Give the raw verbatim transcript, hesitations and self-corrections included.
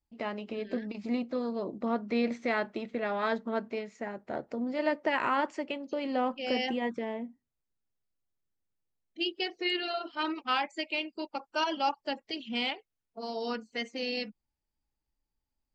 मिटाने के लिए, तो हुँ। बिजली तो बहुत देर से आती, फिर आवाज़ बहुत देर से आता। तो मुझे लगता है आठ सेकंड को ही ठीक लॉक कर है। दिया जाए। ठीक है, फिर हम आठ सेकेंड को पक्का लॉक करते हैं। और वैसे